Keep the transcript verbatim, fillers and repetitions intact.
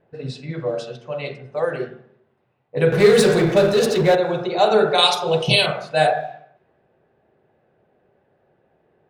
these few verses, twenty-eight to thirty, it appears if we put this together with the other gospel accounts that